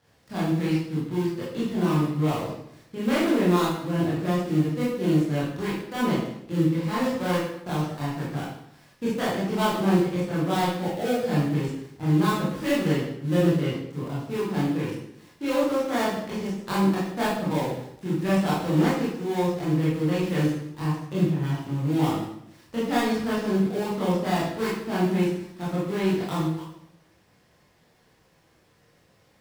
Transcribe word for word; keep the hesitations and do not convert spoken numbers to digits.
countries to boost economic growth. He later remarked when addressing the fifteenth BRICS Summit in Johannesburg, South Africa. He said that development is a right for all countries and not a privilege limited to a few countries. He also said it is unacceptable to dress up domestic rules and regulations as international norm. The Chinese president also said BRICS countries have agreed on